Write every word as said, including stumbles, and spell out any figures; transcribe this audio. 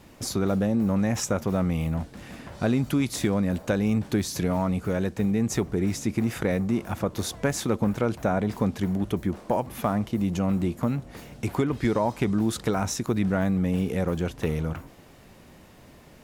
Il resto della band non è stato da meno. Alle intuizioni, al talento istrionico e alle tendenze operistiche di Freddie ha fatto spesso da contraltare il contributo più pop funky di John Deacon e quello più rock e blues classico di Brian May e Roger Taylor.